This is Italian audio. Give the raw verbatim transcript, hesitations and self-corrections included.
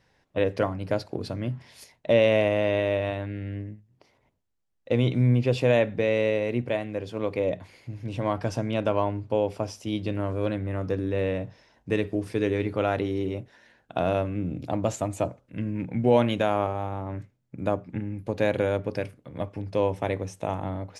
elettronica, scusami. Ehm, E, mi, mi piacerebbe riprendere, solo che diciamo a casa mia dava un po' fastidio, non avevo nemmeno delle, delle cuffie, degli auricolari ehm, abbastanza mm, buoni da, da, mm, poter, poter appunto fare questa,